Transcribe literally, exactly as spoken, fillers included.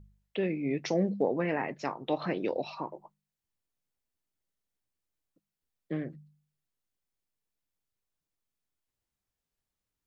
对于中国胃来讲都很友好。嗯。